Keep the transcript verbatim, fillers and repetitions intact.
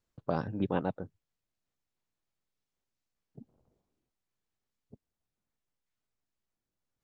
Apa gimana tuh?